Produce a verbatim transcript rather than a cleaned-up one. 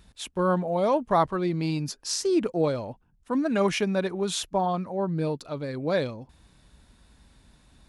Sperm oil properly means seed oil, from the notion that it was spawn or milt of a whale.